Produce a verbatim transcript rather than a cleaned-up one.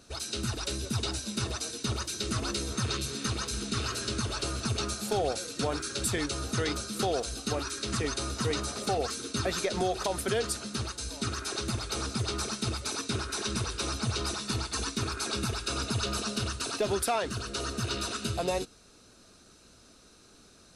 Four, one, two, three, four, one, two, three, four. As you get more confident, double time, and then